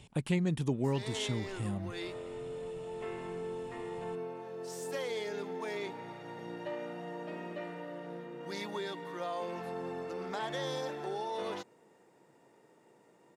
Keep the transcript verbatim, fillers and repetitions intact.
I came into the world to show him. Sail away. We will cross the mighty ocean.